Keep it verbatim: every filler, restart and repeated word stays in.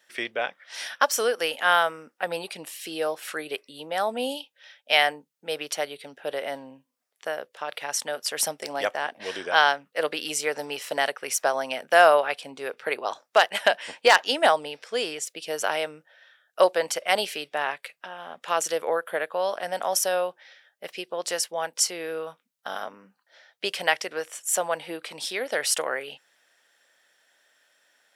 feedback? Absolutely. Um, I mean, you can feel free to email me, and maybe, Ted, you can put it in the podcast notes or something like yep, that. We'll do that. Um, it'll be easier than me phonetically spelling it, though I can do it pretty well. But yeah, email me, please, because I am open to any feedback, uh, positive or critical. And then also, if people just want to um, be connected with someone who can hear their story,